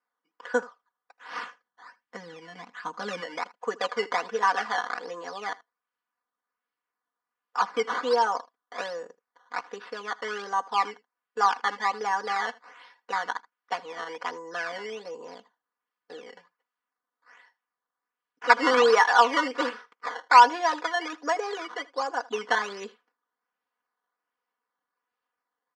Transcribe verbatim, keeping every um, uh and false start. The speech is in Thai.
เออ นั่นแหละ เขาก็เลยเหมือนแบบคุยไปคุยกันที่ร้านอาหาร อะไรเงี้ย ว่าแบบ official เออ official ว่า เออ เราพร้อม รอ เราพร้อมแล้วนะ เราแบบแต่งงานกันไหม อะไรเงี้ย เออ กระพืออะ เอาพูดจริง ๆ ตอนที่นั้นก็ไม่รู้ ไม่ได้รู้สึกว่าแบบดีใจ